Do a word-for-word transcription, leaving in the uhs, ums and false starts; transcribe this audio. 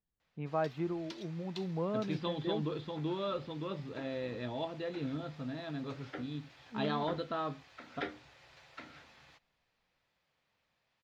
Invadir o, o mundo É humano, porque são, são, entendeu? do- são duas, são duas é, é Horda e Aliança, né? Um negócio assim. Aí a Horda tá,